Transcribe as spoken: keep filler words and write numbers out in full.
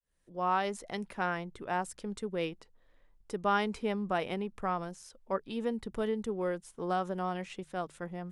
wise and kind to ask him to wait, to bind him by any promise, or even to put into words the love and honor she felt for him.